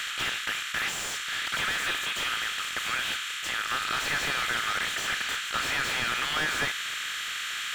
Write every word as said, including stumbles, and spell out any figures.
¿Quién es el funcionamiento? No es, no, así ha sido el Real Madrid. Así ha sido, no es de